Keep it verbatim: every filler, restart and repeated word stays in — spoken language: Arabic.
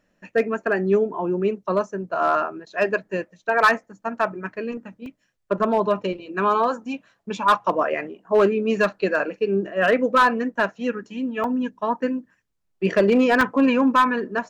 تحتاج مثلا يوم او يومين خلاص انت مش قادر تشتغل، عايز تستمتع بالمكان اللي انت فيه، فده موضوع تاني. انما انا قصدي مش عقبه، يعني هو ليه ميزه في كده، لكن عيبه بقى ان انت في روتين يومي قاتل بيخليني انا كل يوم بعمل نفس